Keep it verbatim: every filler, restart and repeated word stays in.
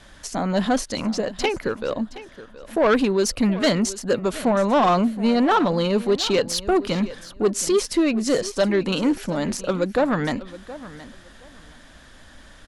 on the hustings at Tankerville, for he was convinced that before long the anomaly of which he had spoken would cease to exist under the influence of a government